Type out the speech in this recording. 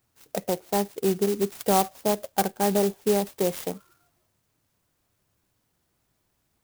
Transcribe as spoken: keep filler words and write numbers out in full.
a Texas Eagle which stops at Arkadelphia Station.